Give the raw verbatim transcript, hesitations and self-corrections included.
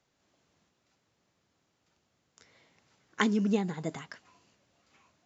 а не мне надо так